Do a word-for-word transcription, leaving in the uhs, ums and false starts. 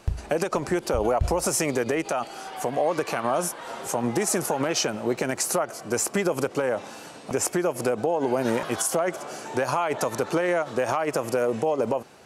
At the computer, we are processing the data from all the cameras. From this information, we can extract the speed of the player, the speed of the ball when it strikes, the height of the player, the height of the ball above.